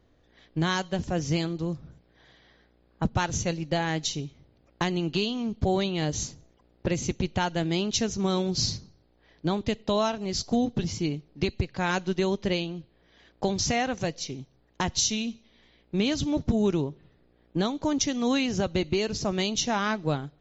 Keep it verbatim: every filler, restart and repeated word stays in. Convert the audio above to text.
nada fazendo a parcialidade, a ninguém imponhas precipitadamente as mãos, não te tornes cúmplice de pecado de outrem, conserva-te a ti, mesmo puro, não continues a beber somente a água,